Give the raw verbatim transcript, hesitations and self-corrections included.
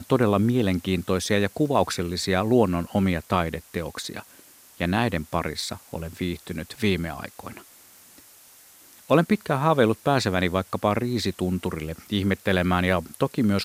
todella mielenkiintoisia ja kuvauksellisia luonnon omia taideteoksia, ja näiden parissa olen viihtynyt viime aikoina. Olen pitkään haaveillut pääseväni vaikkapa Riisitunturille ihmettelemään ja toki myös